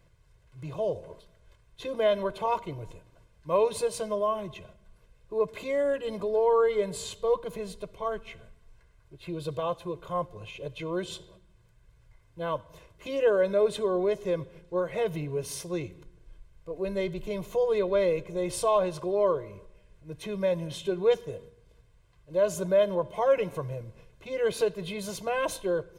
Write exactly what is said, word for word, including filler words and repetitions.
Behold, two men were talking with him, Moses and Elijah, who appeared in glory and spoke of his departure, which he was about to accomplish at Jerusalem. Now, Peter and those who were with him were heavy with sleep, but when they became fully awake, they saw his glory and the two men who stood with him. And as the men were parting from him, Peter said to Jesus, Master,